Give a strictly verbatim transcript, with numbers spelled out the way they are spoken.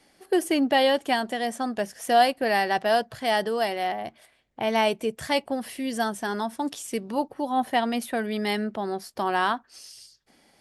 trouve que c'est une période qui est intéressante parce que c'est vrai que la, la période pré-ado, elle, a- elle a été très confuse, hein. C'est un enfant qui s'est beaucoup renfermé sur lui-même pendant ce temps-là.